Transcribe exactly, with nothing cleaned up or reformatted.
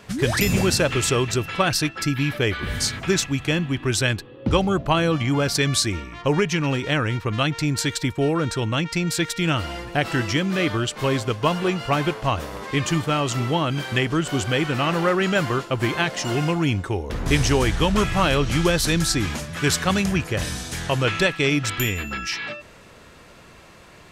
Continuous episodes of classic T V favorites. This weekend we present Gomer Pyle U S M C, originally airing from nineteen sixty-four until nineteen sixty-nine. Actor Jim Nabors plays the bumbling Private Pyle. In two thousand one, Nabors was made an honorary member of the actual Marine Corps. Enjoy Gomer Pyle U S M C this coming weekend on the Decades Binge.